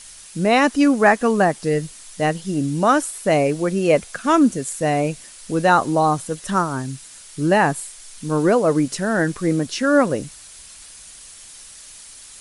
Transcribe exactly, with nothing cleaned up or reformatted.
Matthew recollected that he must say what he had come to say without loss of time, lest Marilla return prematurely.